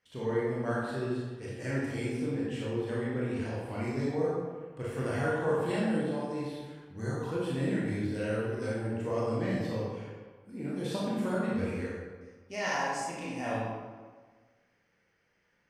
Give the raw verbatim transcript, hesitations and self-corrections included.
story of the Marxes. It entertains them. It shows everybody how funny they were. But for the hardcore fan, there's all these rare clips and interviews that are that are going to draw them in. So, you know, there's something for everybody here. Yeah, I was thinking how